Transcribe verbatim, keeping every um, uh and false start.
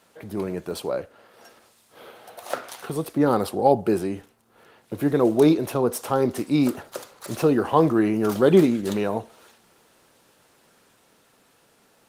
doing it this way. Because let's be honest, we're all busy. If you're going to wait until it's time to eat, until you're hungry and you're ready to eat your meal,